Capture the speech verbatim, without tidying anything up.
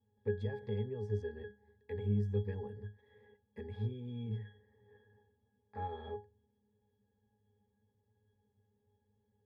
but Jeff Daniels is in it, and he's the villain, and he, uh,